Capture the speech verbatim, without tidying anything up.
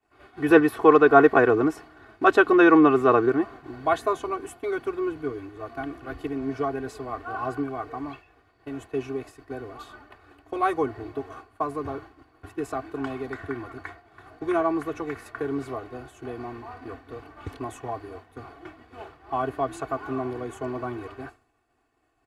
Güzel bir skorla da galip ayrıldınız. Maç hakkında yorumlarınızı alabilir miyim? Baştan sona üstün götürdüğümüz bir oyun. Zaten rakibin mücadelesi vardı, azmi vardı ama henüz tecrübe eksikleri var. Kolay gol bulduk. Fazla da vitesi arttırmaya gerek duymadık. Bugün aramızda çok eksiklerimiz vardı. Süleyman yoktu, Nasuh abi yoktu. Arif abi sakatlığından dolayı sonradan girdi.